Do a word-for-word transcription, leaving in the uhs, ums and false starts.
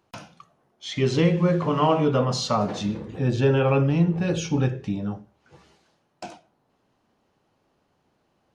Si esegue con olio da massaggi e generalmente su lettino.